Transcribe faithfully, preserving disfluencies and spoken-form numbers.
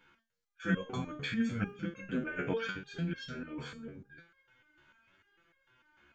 Für Lokomotiven entwickelte Maybach spezielle Schnelllaufmodi.